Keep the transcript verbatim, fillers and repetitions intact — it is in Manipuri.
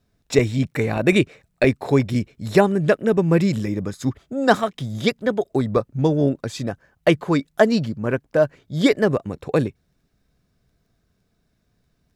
ꯆꯍꯤ ꯀꯌꯥꯗꯒꯤ ꯑꯩꯈꯣꯏꯒꯤ ꯌꯥꯝꯅ ꯅꯛꯅꯕ ꯃꯔꯤ ꯂꯩꯔꯕꯁꯨ ꯅꯍꯥꯛꯀꯤ ꯌꯦꯛꯅꯕ ꯑꯣꯏꯕ ꯃꯋꯣꯡ ꯑꯁꯤꯅ ꯑꯩꯈꯣꯏ ꯑꯅꯤꯒꯤ ꯃꯔꯛꯇ ꯌꯦꯠꯅꯕ ꯑꯃ ꯊꯣꯛꯍꯜꯂꯤ꯫